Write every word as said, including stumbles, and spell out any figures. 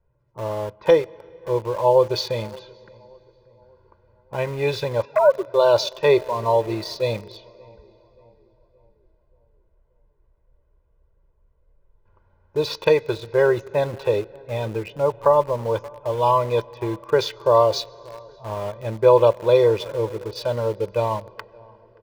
uh, tape over all of the seams. I'm using a fiberglass tape on all these seams. This tape is very thin tape, and there's no problem with allowing it to crisscross uh, and build up layers over the center of the dome.